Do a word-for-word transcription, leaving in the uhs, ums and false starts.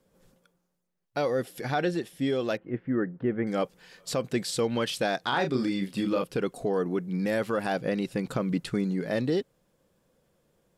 Or if, how does it feel like if you were giving up something so much that I believed you loved to the core would never have anything come between you and it?